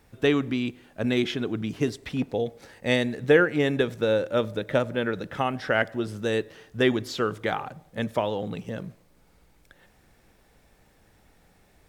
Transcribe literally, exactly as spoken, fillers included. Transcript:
They would be a nation that would be his people, and their end of the of the covenant or the contract was that they would serve God and follow only him.